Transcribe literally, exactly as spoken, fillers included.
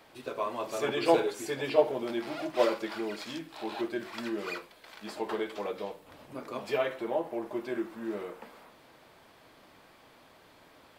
C'est des, gens, des gens qui ont donné beaucoup pour la techno aussi, pour le côté le plus... Euh, ils se reconnaîtront là-dedans directement, pour le côté le plus... Euh,